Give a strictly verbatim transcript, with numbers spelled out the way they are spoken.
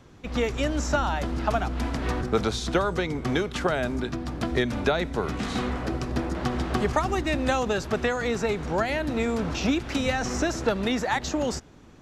Take you inside, coming up. The disturbing new trend in diapers. You probably didn't know this, but there is a brand new G P S system. These actual